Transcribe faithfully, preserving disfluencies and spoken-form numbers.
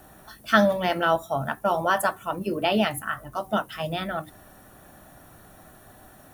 ทางโรงแรมเราขอรับรองว่าจะพร้อมอยู่ได้อย่างสะอาดแล้วก็ปลอดภัยแน่นอน